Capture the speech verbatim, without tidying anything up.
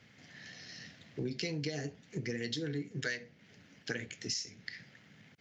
we can get gradually by practicing.